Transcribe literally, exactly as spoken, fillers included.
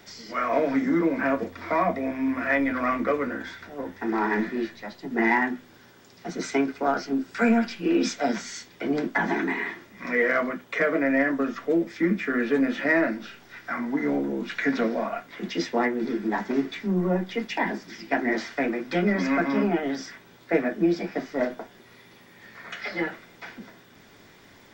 Well, you don't have a problem hanging around governors. Oh, come on. He's just a man. Has the same flaws and frailties as any other man. Yeah, but Kevin and Amber's whole future is in his hands. And we owe those kids a lot. Which is why we leave nothing to, uh, to Chaz. The governor's favorite dinners, mm-hmm. cooking, and his favorite music is the... Uh,